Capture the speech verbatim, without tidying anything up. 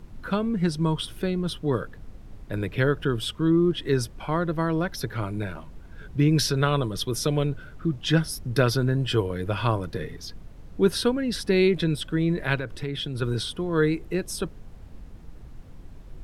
come his most famous work, and the character of Scrooge is part of our lexicon now, being synonymous with someone who just doesn't enjoy the holidays. With so many stage and screen adaptations of this story, it's a